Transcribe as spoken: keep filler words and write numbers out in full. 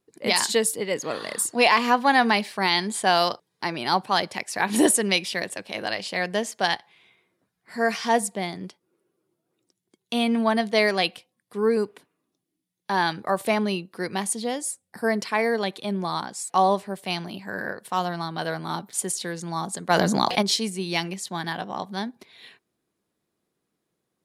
it's yeah. just, it is what it is. Wait, I have one of my friends. So, I mean, I'll probably text her after this and make sure it's okay that I shared this. But her husband, in one of their like group um, or family group messages, her entire like in-laws, all of her family, her father-in-law, mother-in-law, sisters-in-laws, and brothers-in-law, and she's the youngest one out of all of them.